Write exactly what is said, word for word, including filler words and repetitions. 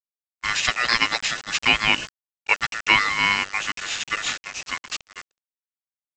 Jeszcze nie na wszystkich stronach, a tutaj może też